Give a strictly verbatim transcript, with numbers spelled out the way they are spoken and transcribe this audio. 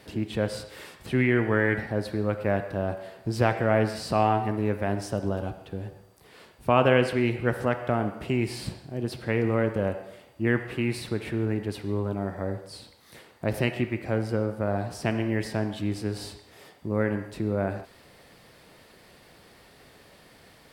Teach us through your word as we look at uh, Zechariah's song and the events that led up to it. Father, as we reflect on peace, I just pray, Lord, that your peace would truly just rule in our hearts. I thank you because of uh, sending your son Jesus, Lord, into uh,